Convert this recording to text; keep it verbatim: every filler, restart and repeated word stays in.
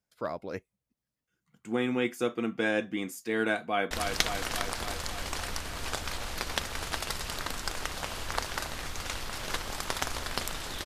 probably. Dwayne wakes up in a bed being stared at by by by by by. by.